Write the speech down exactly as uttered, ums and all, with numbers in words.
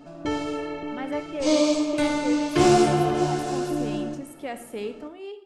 Mas aqueles, tem aqueles conscientes que aceitam e